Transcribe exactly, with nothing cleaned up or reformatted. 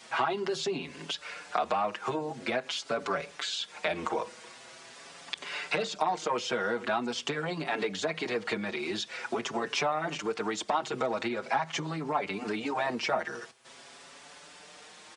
behind the scenes about who gets the breaks, end quote. Hiss also served on the steering and executive committees which were charged with the responsibility of actually writing the U N Charter.